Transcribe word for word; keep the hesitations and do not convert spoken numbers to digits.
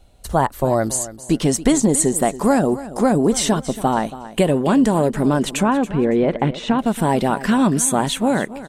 platforms. Because businesses that grow, grow with Shopify. Get a one dollar per month trial period at shopify dot com slash work.